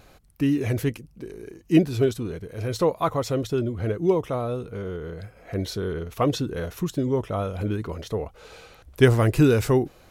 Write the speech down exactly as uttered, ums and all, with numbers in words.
det, han fik øh, intet som helst ud af det. Altså, han står akkurat samme sted nu. Han er uafklaret. Øh, hans øh, fremtid er fuldstændig uafklaret, og han ved ikke, hvor han står. Derfor var han ked af at få